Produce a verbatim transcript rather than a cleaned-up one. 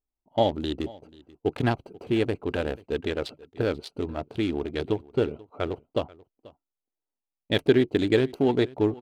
avlidit och knappt tre veckor därefter deras dövstumma treåriga dotter Charlotta. Efter ytterligare två veckor